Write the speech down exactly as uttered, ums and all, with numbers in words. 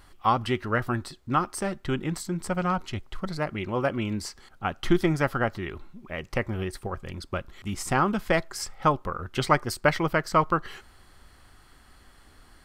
object reference not set to an instance of an object. What does that mean? Well, that means uh, two things I forgot to do. Uh, technically, it's four things, but the sound effects helper, just like the special effects helper,